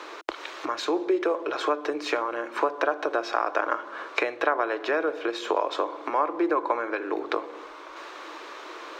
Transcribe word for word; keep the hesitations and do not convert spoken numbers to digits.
Ma subito la sua attenzione fu attratta da Satana, che entrava leggero e flessuoso, morbido come velluto.